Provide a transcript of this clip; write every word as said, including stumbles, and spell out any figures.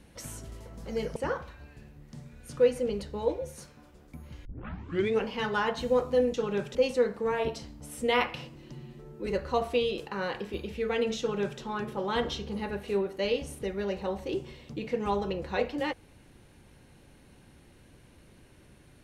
And then up, squeeze them into balls. Depending on how large you want them, sort of, these are a great snack with a coffee. Uh, if, you, if you're running short of time for lunch, you can have a few of these. They're really healthy. You can roll them in coconut.